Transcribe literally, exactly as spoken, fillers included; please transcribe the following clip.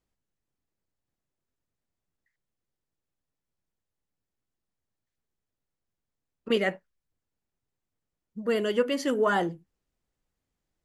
Mira, bueno, yo pienso igual.